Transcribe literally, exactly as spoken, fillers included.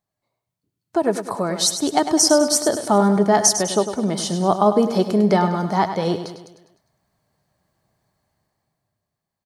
But of course, the episodes that fall under that special permission will all be taken down on that date.